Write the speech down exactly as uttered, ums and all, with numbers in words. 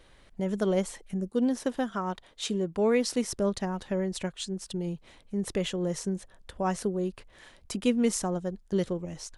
Nevertheless, in the goodness of her heart, she laboriously spelt out her instructions to me in special lessons twice a week to give Miss Sullivan a little rest.